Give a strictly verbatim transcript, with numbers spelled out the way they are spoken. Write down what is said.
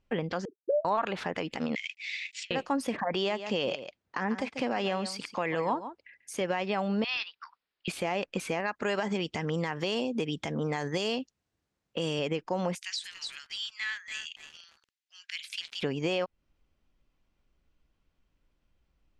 entonces peor le falta vitamina D. Sí le aconsejaría que antes que vaya a un psicólogo, se vaya a un médico y se, ha, se haga pruebas de vitamina B, de vitamina D, eh, de cómo está su hemoglobina, de un perfil tiroideo.